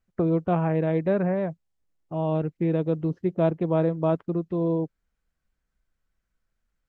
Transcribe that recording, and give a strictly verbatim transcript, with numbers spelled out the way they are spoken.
Toyota high rider है। और फिर अगर दूसरी कार के बारे में बात करूँ तो